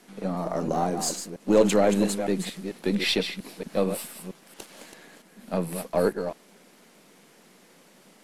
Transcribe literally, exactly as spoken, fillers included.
you know, our lives. We'll drive this big, big ship of of art.